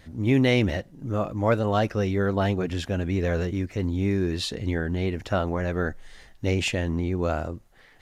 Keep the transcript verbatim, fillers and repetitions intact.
you name it, more than likely your language is going to be there that you can use in your native tongue, whatever nation you uh,